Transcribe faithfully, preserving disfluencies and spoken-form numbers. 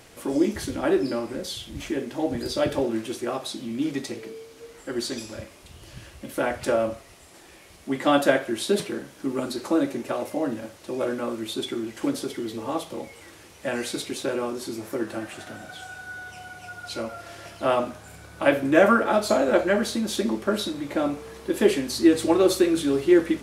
for weeks, and I didn't know this. She hadn't told me this. I told her just the opposite. You need to take it every single day. In fact, uh, we contacted her sister, who runs a clinic in California, to let her know that her sister, her twin sister, was in the hospital. And her sister said, oh, this is the third time she's done this. So, um, I've never, outside of that, I've never seen a single person become deficient. It's, it's one of those things you'll hear people